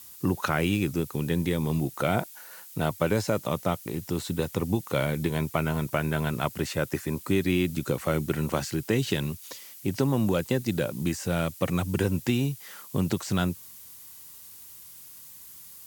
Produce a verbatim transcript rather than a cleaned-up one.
lukai gitu, kemudian dia membuka. Nah, pada saat otak itu sudah terbuka dengan pandangan-pandangan appreciative inquiry, juga vibrant facilitation, itu membuatnya tidak bisa pernah berhenti untuk senantiasa